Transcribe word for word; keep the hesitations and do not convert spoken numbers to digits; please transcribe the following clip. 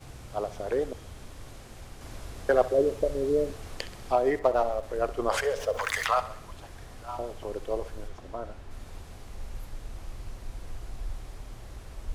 a las arenas. La playa está muy bien ahí para pegarte una fiesta, porque claro, hay mucha actividad, sobre todo los fines de semana.